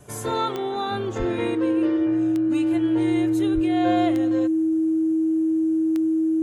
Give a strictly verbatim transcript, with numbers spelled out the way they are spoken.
Someone dreaming we can live together.